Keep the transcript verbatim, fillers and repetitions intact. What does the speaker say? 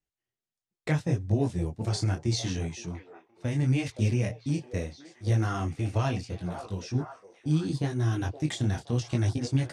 Κάθε εμπόδιο που θα συναντήσει η ζωή σου θα είναι μια ευκαιρία είτε για να αμφιβάλλεις για τον εαυτό σου ή για να αναπτύξεις τον εαυτό σου και να γίνεις μια